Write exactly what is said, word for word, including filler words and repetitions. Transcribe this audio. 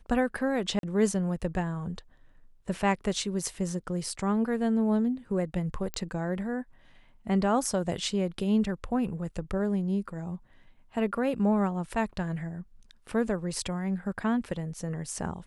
But her courage had risen with a bound. The fact that she was physically stronger than the woman who had been put to guard her, and also that she had gained her point with the burly Negro, had a great moral effect on her, further restoring her confidence in herself.